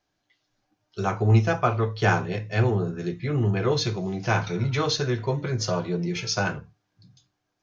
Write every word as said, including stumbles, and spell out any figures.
La comunità parrocchiale è una delle più numerose comunità religiose del comprensorio diocesano.